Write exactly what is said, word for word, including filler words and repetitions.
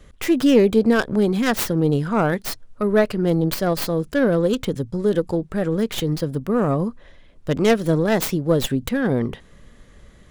Tregear did not win half so many hearts, or recommend himself so thoroughly to the political predilections of the borough, but nevertheless he was returned.